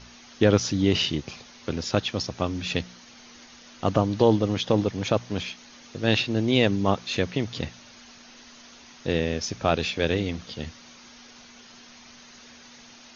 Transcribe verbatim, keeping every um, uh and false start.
Yarısı yeşil. Böyle saçma sapan bir şey. Adam doldurmuş doldurmuş atmış. Ben şimdi niye şey yapayım ki? Ee, sipariş vereyim ki?